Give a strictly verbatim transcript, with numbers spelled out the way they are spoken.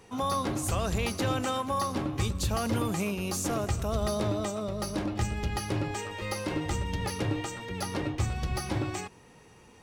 सहे जनम मिछ नुहे सत